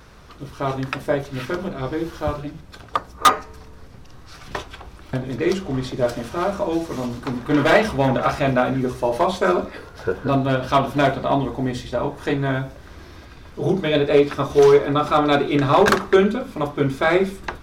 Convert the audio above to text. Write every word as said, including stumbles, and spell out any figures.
De vergadering van vijftien november, de A B-vergadering. En in deze commissie daar geen vragen over. Dan kunnen wij gewoon de agenda in ieder geval vaststellen. Dan uh, gaan we ervan uit dat de andere commissies daar ook geen uh, roet meer in het eten gaan gooien. En dan gaan we naar de inhoudelijke punten. Vanaf punt vijf